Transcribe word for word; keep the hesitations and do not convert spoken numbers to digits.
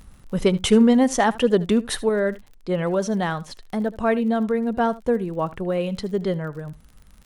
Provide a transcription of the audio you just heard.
Within two minutes after the Duke's word, dinner was announced, and a party numbering about thirty walked away into the dinner room.